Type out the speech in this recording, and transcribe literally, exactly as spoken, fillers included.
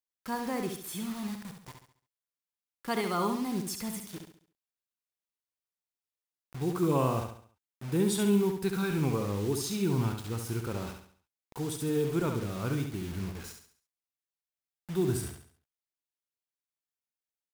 考える必要はなかった。彼は女に近づき、僕は電車に乗って帰るのが惜しいような気がするから、こうしてブラブラ歩いているのです。どうです？